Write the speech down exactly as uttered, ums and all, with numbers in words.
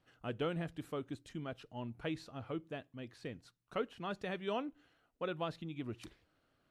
I don't have to focus too much on pace. I hope that makes sense. Coach, nice to have you on. What advice can you give Richard?